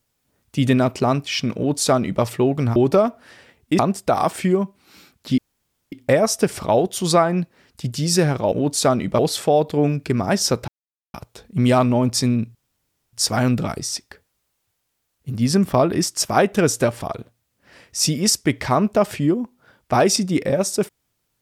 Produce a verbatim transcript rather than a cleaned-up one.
die den Atlantischen Ozean überflogen hat, oder ist bekannt dafür, die erste Frau zu sein, die diese Herausforderung gemeistert hat, im Jahr neunzehnhundertzweiunddreißig. In diesem Fall ist zweiteres der Fall. Sie ist bekannt dafür, weil sie die erste